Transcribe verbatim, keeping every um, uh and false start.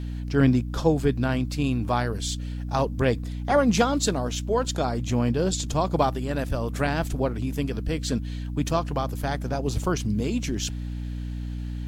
during the covid nineteen virus outbreak. Aaron Johnson, our sports guy, joined us to talk about the N F L draft. What did he think of the picks? And we talked about the fact that that was the first major